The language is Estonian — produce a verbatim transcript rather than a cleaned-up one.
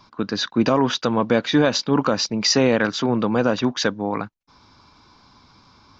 kuid alustama peaks ühest nurgast ning seejärel suunduma edasi ukse poole.